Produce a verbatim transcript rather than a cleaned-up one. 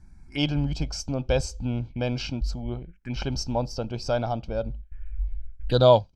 edelmütigsten und besten Menschen zu den schlimmsten Monstern durch seine Hand werden. Genau.